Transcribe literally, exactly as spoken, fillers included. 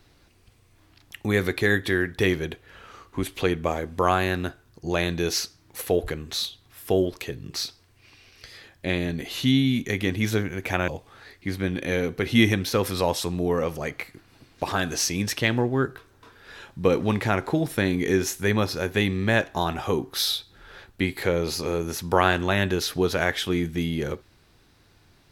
we have a character, David, who's played by Brian Landis Folkens. Folkens. And he, again, he's a, a kind of, he's been, uh, but he himself is also more of like behind the scenes camera work. But one kind of cool thing is they must, uh, they met on Hoax, because uh, this Brian Landis was actually the uh,